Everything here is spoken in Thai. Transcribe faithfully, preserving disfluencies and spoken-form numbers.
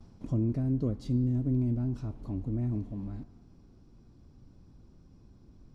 ผลการตรวจชิ้นเนื้อเป็นไงบ้างครับของคุณแม่ของผมอะ